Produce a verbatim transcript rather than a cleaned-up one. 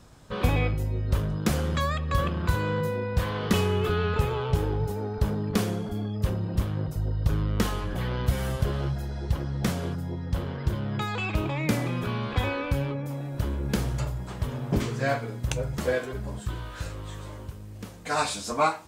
What's happening? That's bad. Gosh, it's about.